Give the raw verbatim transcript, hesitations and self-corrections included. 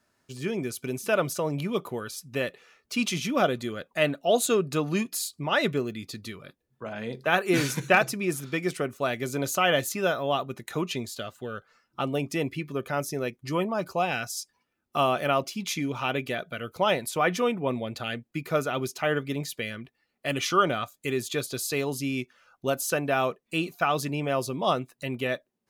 doing this, but instead I'm selling you a course that teaches you how to do it and also dilutes my ability to do it. Right. That is, that to me is the biggest red flag. As an aside, I see that a lot with the coaching stuff where on LinkedIn, people are constantly like, join my class uh, and I'll teach you how to get better clients. So I joined one one time because I was tired of getting spammed. And sure enough, it is just a salesy, let's send out eight thousand emails a month and get